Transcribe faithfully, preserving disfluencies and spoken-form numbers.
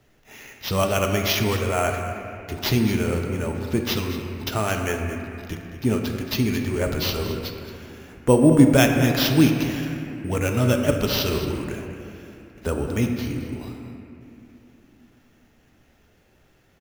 So I got to make sure that I continue to, you know, fit some time in, to, you know, to continue to do episodes. But we'll be back next week with another episode that will make you